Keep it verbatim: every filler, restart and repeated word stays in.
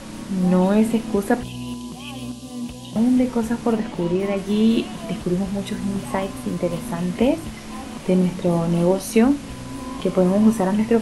No es excusa. Aún de cosas por descubrir allí, descubrimos muchos insights interesantes de nuestro negocio que podemos usar a nuestro